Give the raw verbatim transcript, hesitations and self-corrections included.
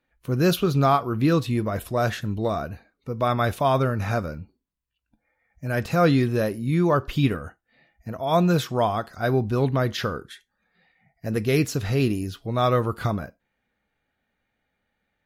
For this was not revealed to you by flesh and blood, but by my Father in heaven. And I tell you that you are Peter, and on this rock I will build my church, and the gates of Hades will not overcome it.